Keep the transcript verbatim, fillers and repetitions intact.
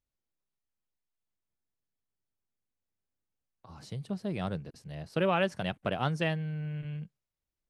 あ、身長制限あるんですね。それはあれですかね、やっぱり安全